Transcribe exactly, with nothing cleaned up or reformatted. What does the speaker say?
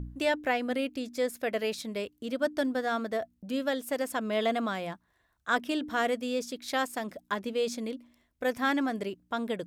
India primary teachers ഫെഡറേഷന്റെ ഇരുപത്തൊൻപതാമത് ദ്വിവത്സര സമ്മേളനമായ അഖിൽ ഭാരതീയ ശിക്ഷാ സംഘ് അധിവേശനിൽ പ്രധാനമന്ത്രി പങ്കെടുക്കും.